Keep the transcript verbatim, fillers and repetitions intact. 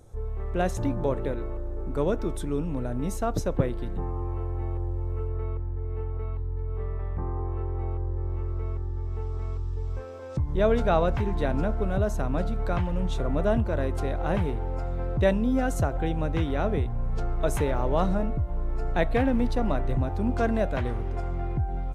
Plastic bottle, गवत उचलून मुलांनी साफसफाई केली. यावेळी गावातील ज्यांना कुणाला सामाजिक काम म्हणून श्रमदान करायचे आहे त्यांनी या साखळीमध्ये यावे असे आवाहन अकॅडमीच्या माध्यमातून करण्यात आले होते.